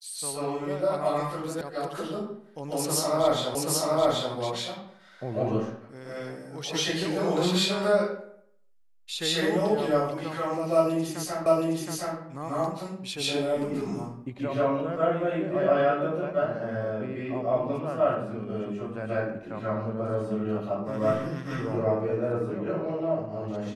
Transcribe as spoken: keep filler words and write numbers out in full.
salonunda anahtarımızı yaptırdım. Onu da sana vereceğim. Onu sana vereceğim bu akşam. Olur. Ee, o şekilde onun dışında şey, şey ne oldu ya? Bu ikramlarla ilgili sen, ben ilgili sen ne yaptın? Bir şeyler yaptın mı? İkramlarla ilgili ayarladım ben. Ee, bir ablamız var bizim böyle çok güzel ikramlar hazırlıyor. Tatlılar, kurabiyeler hazırlıyor. Ona anlaştık.